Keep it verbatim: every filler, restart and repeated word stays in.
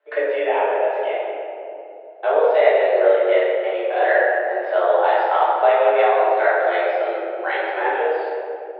could do that with this game. I will say I didn't really get any better until I stopped playing with y'all and started playing some ranked matches.